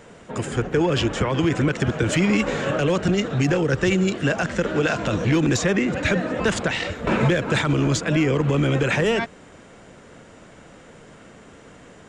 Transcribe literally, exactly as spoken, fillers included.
وقف التواجد في عضوية المكتب التنفيذي الوطني بدورتين لا أكثر ولا أقل. اليوم الناس هذه تحب تفتح باب تحمل المسؤولية وربما مدى الحياة.